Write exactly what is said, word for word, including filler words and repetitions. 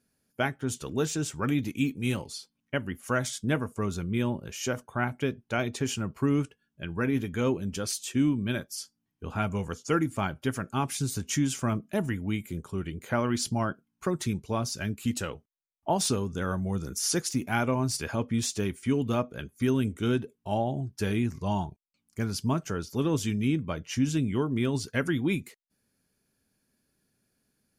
Factor's delicious, ready-to-eat meals. Every fresh, never-frozen meal is chef-crafted, dietitian-approved, and ready to go in just two minutes. You'll have over thirty-five different options to choose from every week, including Calorie Smart, Protein Plus, and Keto. Also, there are more than sixty add-ons to help you stay fueled up and feeling good all day long. Get as much or as little as you need by choosing your meals every week.